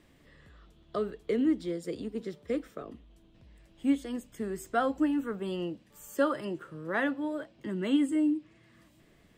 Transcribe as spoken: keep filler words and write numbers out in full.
of images that you could just pick from. Huge thanks to Spell Queen for being so incredible and amazing.